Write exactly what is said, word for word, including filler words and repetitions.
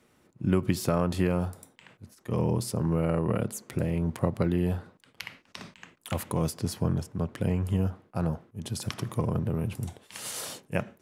loopy sound here. Let's go somewhere where it's playing properly. Of course, this one is not playing here. Ah no, we just have to go in the arrangement. Yeah,